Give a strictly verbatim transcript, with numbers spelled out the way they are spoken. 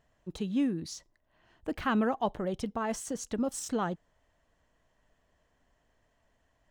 to use. The camera operated by a system of slide